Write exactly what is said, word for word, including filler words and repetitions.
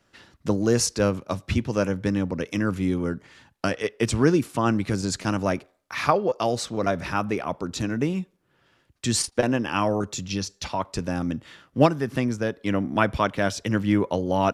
the list of of people that I've been able to interview, or uh, it, it's really fun because it's kind of like, how else would I've had the opportunity to spend an hour to just talk to them? And one of the things that, you know, my podcasts interview a lot